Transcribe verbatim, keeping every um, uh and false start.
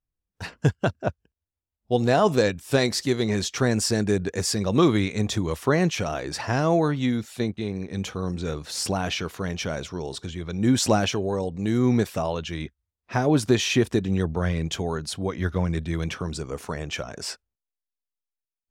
Well, now that Thanksgiving has transcended a single movie into a franchise, how are you thinking in terms of slasher franchise rules? Because you have a new slasher world, new mythology. How has this shifted in your brain towards what you're going to do in terms of a franchise?